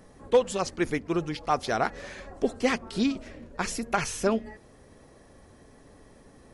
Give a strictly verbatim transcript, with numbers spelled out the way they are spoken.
todas as prefeituras do estado do Ceará, porque aqui a citação